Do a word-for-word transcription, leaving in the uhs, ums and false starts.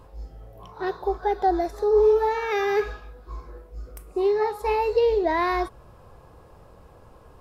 A culpa é toda sua, se você é de lá.